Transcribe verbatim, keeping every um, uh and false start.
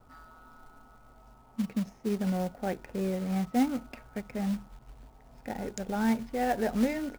You can see them all quite clearly, I think. If I can get out the light. Yeah, little moon